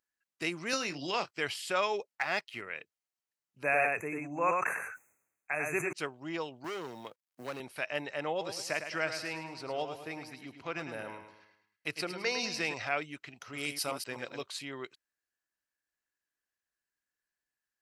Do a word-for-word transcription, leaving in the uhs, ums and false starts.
they really look, they're so accurate that they look as if it's a real room when in fact, and, and all the set dressings and all the things that you put in them, it's amazing how you can create something that looks you